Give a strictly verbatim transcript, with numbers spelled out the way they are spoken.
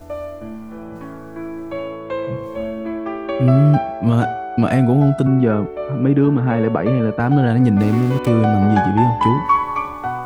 Ừ, mà mà em cũng không tin giờ mấy đứa mà hai lẻ bảy hay là tám nó ra nó nhìn em nó kêu em làm gì chị biết không chú?